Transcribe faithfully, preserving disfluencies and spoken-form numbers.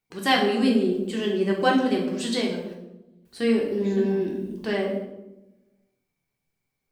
不在乎，因为你就是你的关注点不是这个，所以嗯，对，